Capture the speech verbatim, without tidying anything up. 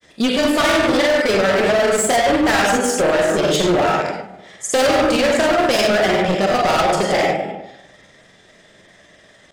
You can find Glitter Creamer in nearly seven thousand stores nationwide. So do yourself a favor and pick up a bottle today.